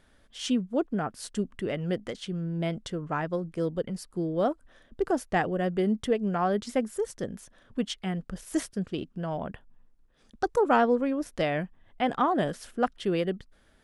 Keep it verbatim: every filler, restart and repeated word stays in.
She would not stoop to admit that she meant to rival Gilbert in schoolwork, because that would have been to acknowledge his existence, which Anne persistently ignored. But the rivalry was there, and honours fluctuated